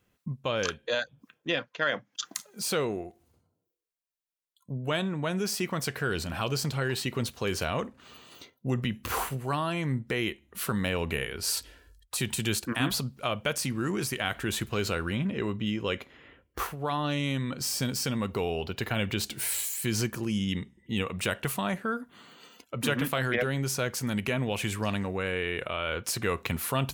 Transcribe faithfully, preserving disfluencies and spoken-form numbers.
But yeah, yeah, carry on. So when when this sequence occurs and how this entire sequence plays out would be prime bait for male gaze. To to just mm-hmm. abs- uh, Betsy Rue is the actress who plays Irene. It would be like prime cin- cinema gold to kind of just physically, you know, objectify her, objectify mm-hmm. her yep. during the sex, and then again while she's running away uh, to go confront